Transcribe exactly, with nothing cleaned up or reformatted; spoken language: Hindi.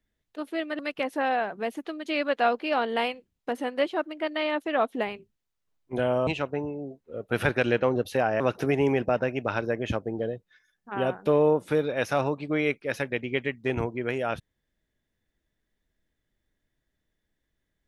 तो फिर मतलब मैं कैसा, वैसे तो मुझे ये बताओ कि ऑनलाइन पसंद है शॉपिंग करना या फिर ऑफलाइन। ही शॉपिंग प्रेफर कर लेता हूँ। जब से आया है, वक्त भी नहीं मिल पाता कि बाहर जाके शॉपिंग करें। या हाँ। तो फिर ऐसा हो कि कोई एक ऐसा डेडिकेटेड दिन हो कि भाई आज